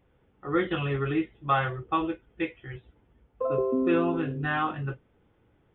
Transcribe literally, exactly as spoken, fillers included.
Originally released by Republic Pictures, the film is now in the